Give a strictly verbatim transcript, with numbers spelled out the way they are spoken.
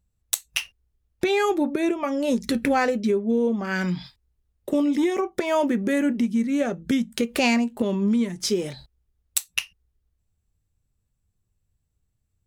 Pinyo bene bedo mangic tutwal i dye wor man kun lyeto pinyo bene bedo digiri abic keken i kom mia acel.